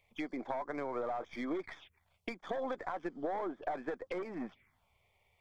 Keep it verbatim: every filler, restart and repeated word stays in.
you've been talking to over the last few weeks. He told it as it was, as it is.